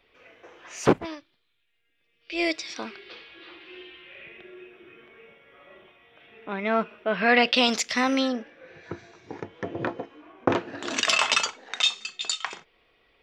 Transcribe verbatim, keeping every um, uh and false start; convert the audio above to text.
So beautiful. Oh no, a hurricane's coming.